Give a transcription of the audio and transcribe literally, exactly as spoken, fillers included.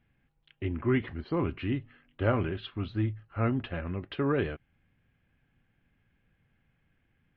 In Greek mythology, Daulis was the hometown of Tereia.